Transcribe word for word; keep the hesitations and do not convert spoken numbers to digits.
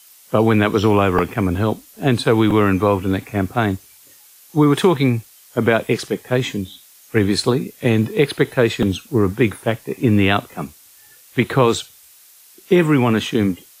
But when that was all over, I'd come and help. And so we were involved in that campaign. We were talking about expectations previously, and expectations were a big factor in the outcome because everyone assumed